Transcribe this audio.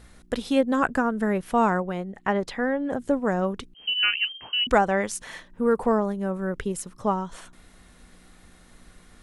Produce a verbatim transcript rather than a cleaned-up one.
But he had not gone very far when, at a turn of the road, brothers who were quarreling over a piece of cloth.